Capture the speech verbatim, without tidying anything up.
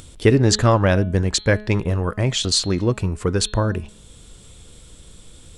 Kid and his comrade had been expecting and were anxiously looking for this party.